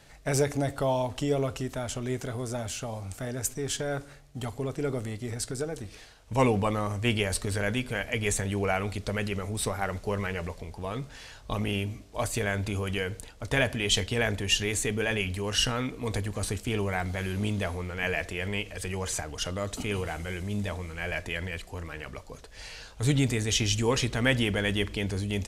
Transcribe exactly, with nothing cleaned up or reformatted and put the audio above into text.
Ezeknek a kialakítása, létrehozása, fejlesztése gyakorlatilag a végéhez közeledik? Valóban a végéhez közeledik, egészen jól állunk, itt a megyében huszonhárom kormányablakunk van, ami azt jelenti, hogy a települések jelentős részéből elég gyorsan, mondhatjuk azt, hogy fél órán belül mindenhonnan el lehet érni, ez egy országos adat, fél órán belül mindenhonnan el lehet érni egy kormányablakot. Az ügyintézés is gyors, itt a megyében egyébként az ügyintézés